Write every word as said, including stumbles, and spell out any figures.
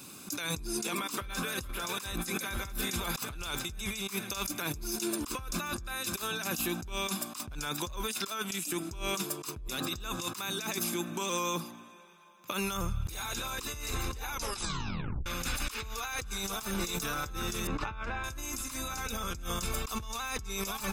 Yeah, my friend, I do extra when I think I got fever. I know I be giving you tough times, but tough times don't last, sugar. And I go always love you, sugar. You're the love of my life, sugar. Oh no, yeah, Lord, yeah, bro. I'm a